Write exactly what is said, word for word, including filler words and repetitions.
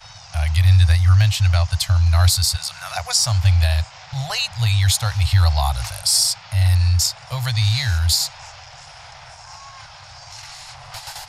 uh, get into that. You were mentioning about the term narcissism. Now, that was something that lately you're starting to hear a lot of this. And over the years,